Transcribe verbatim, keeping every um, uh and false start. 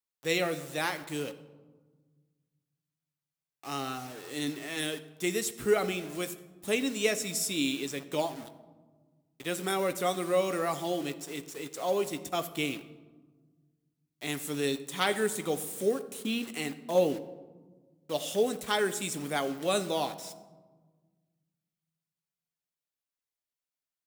They are that good. Uh, and uh, they just prove, I mean, with playing in the S E C is a gauntlet. It doesn't matter whether it's on the road or at home. It's it's it's always a tough game. And for the Tigers to go fourteen and oh the whole entire season without one loss,